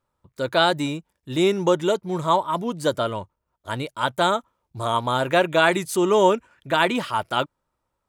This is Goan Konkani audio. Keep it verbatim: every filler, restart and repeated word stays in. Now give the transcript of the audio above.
सप्तकाआदीं लेन बदलत म्हूण हांव आबूज जातालों, आनी आतां म्हामार्गार गाडी चलोवन गाडी हाताक